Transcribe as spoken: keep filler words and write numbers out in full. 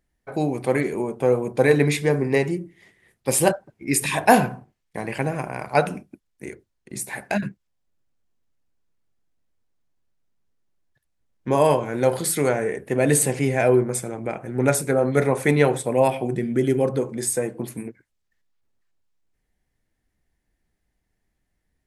وطريق وط- والطريقه اللي مشي بيها من النادي. بس لا يستحقها، يعني خلينا عدل، يستحقها. ما اه يعني لو خسروا يعني تبقى لسه فيها قوي، مثلا بقى المنافسه تبقى ما بين رافينيا وصلاح وديمبلي برضه لسه هيكون في المنافسه.